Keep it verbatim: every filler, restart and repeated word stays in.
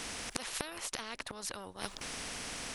The first act was over.